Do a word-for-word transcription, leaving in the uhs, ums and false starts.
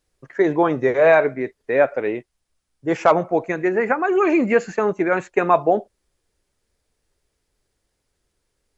que fez gol em derby, etcétera, aí, deixava um pouquinho a desejar, mas hoje em dia, se você não tiver um esquema bom,